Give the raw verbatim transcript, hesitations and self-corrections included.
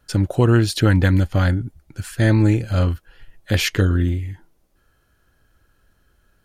some quarters to indemnify the family of Eshkeri.